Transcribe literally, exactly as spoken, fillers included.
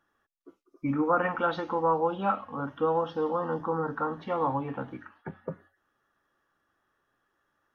Hirugarren klaseko bagoia gertuago zegoen ohiko merkantzia bagoietatik.